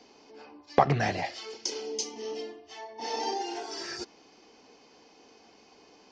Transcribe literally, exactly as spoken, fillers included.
Погнали!